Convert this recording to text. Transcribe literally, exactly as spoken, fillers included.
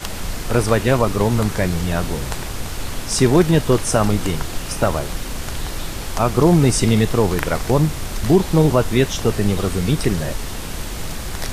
разводя в огромном камине огонь. Сегодня тот самый день. Вставай. Огромный семиметровый дракон буркнул в ответ что-то невразумительное